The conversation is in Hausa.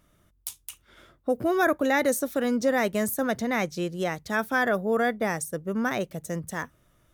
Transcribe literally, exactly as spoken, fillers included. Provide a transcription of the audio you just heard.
Hukumar Kula da Sufurin Jiragen Sama ta Najeriya ta fara horar da sabbin ma'aikatanta.